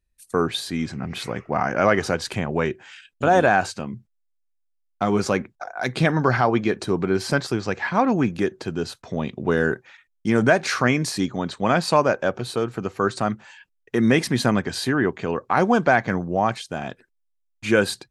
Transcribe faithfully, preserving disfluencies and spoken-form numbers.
first season. I'm just like, wow. I, I guess I just can't wait. But I had asked him, I was like, I can't remember how we get to it, but it essentially was like, how do we get to this point where, you know, that train sequence, when I saw that episode for the first time, it makes me sound like a serial killer. I went back and watched that just